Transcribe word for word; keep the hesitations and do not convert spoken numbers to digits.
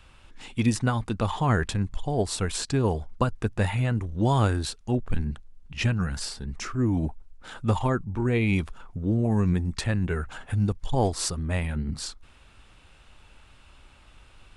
It is not that the heart and pulse are still, but that the hand was open, generous and true, the heart brave, warm and tender, and the pulse a man's.